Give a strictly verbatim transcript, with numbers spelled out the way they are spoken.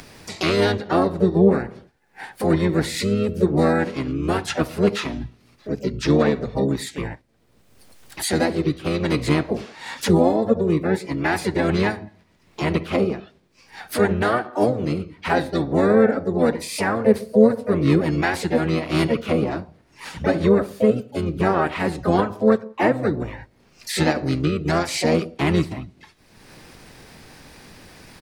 and of the Lord. For you received the word in much affliction with the joy of the Holy Spirit, so that you became an example to all the believers in Macedonia and Achaia. For not only has the word of the Lord sounded forth from you in Macedonia and Achaia, but your faith in God has gone forth everywhere, so that we need not say anything.